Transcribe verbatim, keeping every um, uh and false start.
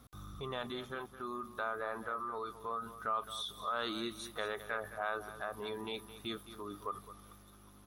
In addition to the random weapon drops, each character has a unique fifth weapon.